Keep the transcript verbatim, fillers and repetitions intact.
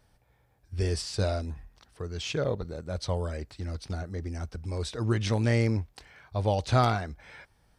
this um, for this show, but that, that's all right. You know, it's not maybe not the most original name of all time.